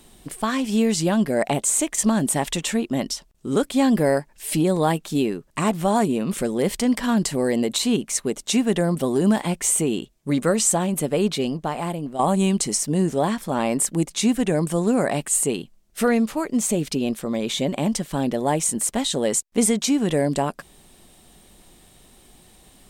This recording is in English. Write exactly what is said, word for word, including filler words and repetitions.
Five years younger at six months after treatment. Look younger, feel like you. Add volume for lift and contour in the cheeks with Juvederm Voluma X C. Reverse signs of aging by adding volume to smooth laugh lines with Juvederm Volure X C. For important safety information and to find a licensed specialist, visit Juvederm dot com.